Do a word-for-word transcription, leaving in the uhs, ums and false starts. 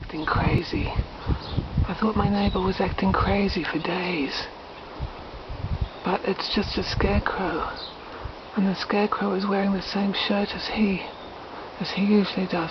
Acting crazy. I thought my neighbor was acting crazy for days. But it's just a scarecrow. And the scarecrow is wearing the same shirt as he, as he usually does.